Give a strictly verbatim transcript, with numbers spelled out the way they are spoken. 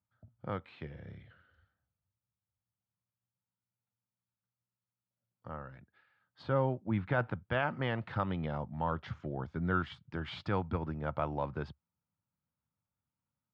Okay. All right. So we've got the Batman coming out March fourth, and there's they're still building up. I love this.